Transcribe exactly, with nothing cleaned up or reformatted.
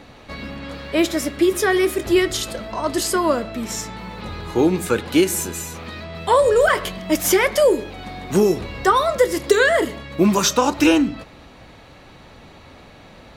Ist das ein Pizzalieferdienst oder so etwas? Komm, vergiss es. Oh, schau, ein Zettel. Wo? Da unter der Tür. Und was steht drin?